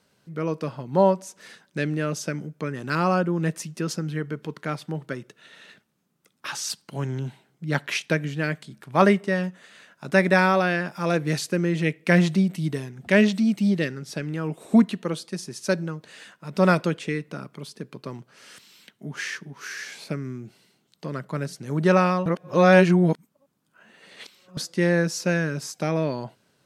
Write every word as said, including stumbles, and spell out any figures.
Bylo toho moc, neměl jsem úplně náladu, necítil jsem, že by podcast mohl být aspoň jakž takž nějaký kvalitě a tak dále, ale věřte mi, že každý týden, každý týden jsem měl chuť prostě si sednout a to natočit a prostě potom už, už jsem to nakonec neudělal. Ležu. Prostě se stalo